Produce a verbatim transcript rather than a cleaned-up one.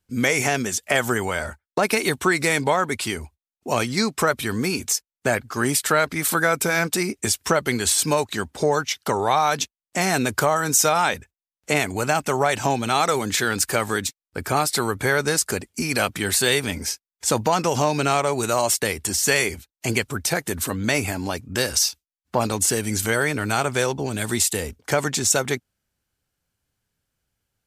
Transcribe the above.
mayhem is everywhere, like at your pregame barbecue. While you prep your meats, that grease trap you forgot to empty is prepping to smoke your porch, garage, and the car inside. And without the right home and auto insurance coverage, the cost to repair this could eat up your savings. So bundle home and auto with Allstate to save and get protected from mayhem like this. Bundled savings vary and are not available in every state. Coverage is subject